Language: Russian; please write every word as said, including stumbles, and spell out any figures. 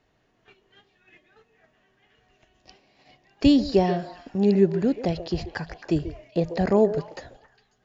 ты я не люблю таких как ты это робот